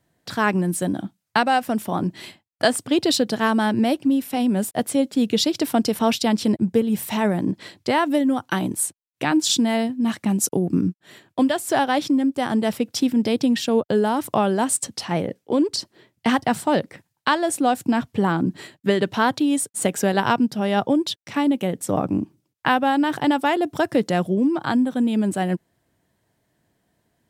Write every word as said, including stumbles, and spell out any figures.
tragenden Sinne. Aber von vorn. Das britische Drama Make Me Famous erzählt die Geschichte von T V-Sternchen Billy Farron. Der will nur eins: ganz schnell nach ganz oben. Um das zu erreichen, nimmt er an der fiktiven Dating-Show Love or Lust teil. Und er hat Erfolg. Alles läuft nach Plan. Wilde Partys, sexuelle Abenteuer und keine Geldsorgen. Aber nach einer Weile bröckelt der Ruhm, andere nehmen seinen